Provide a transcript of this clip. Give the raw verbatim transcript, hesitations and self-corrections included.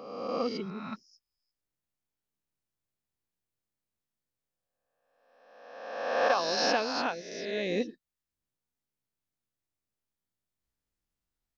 小香肠之类的。